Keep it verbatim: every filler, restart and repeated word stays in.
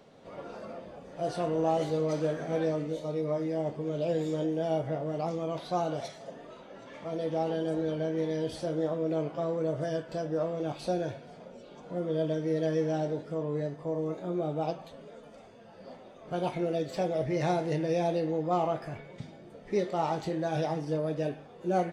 أسأل الله عز وجل أن يرزقني وإياكم العلم النافع والعمل الصالح، وأن يجعلنا من الذين يستمعون القول فيتبعون أحسنه، ومن الذين إذا ذكروا يذكرون. أما بعد، فنحن نجتمع في هذه الليالي المباركة في طاعة الله عز وجل.